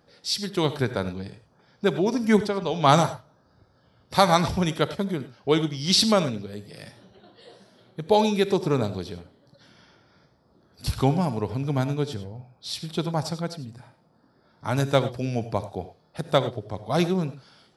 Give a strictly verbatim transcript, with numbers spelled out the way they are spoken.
십일 조가 그랬다는 거예요. 근데 모든 교육자가 너무 많아. 다 나눠보니까 평균 월급이 이십만 원인 거야, 이게. 뻥인 게 또 드러난 거죠. 기꺼운 마음으로 헌금하는 거죠. 십일 조도 마찬가지입니다. 안 했다고 복 못 받고, 했다고 복 받고. 아, 이건